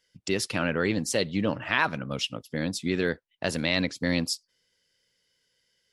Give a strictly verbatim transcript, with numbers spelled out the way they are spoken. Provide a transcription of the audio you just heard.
discounted or even said you don't have an emotional experience. You either, as a man, experience